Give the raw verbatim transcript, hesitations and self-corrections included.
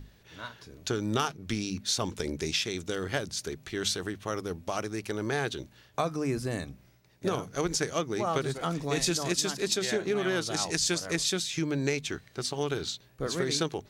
Not to. To not be something. They shave their heads. They pierce every part of their body they can imagine. Ugly is in. No, know? I wouldn't say ugly, well, but just it, it's just, no, it's just, it's just, yeah, you know what it is. It's, it's just, it's just human nature. That's all it is. But it's really, very simple.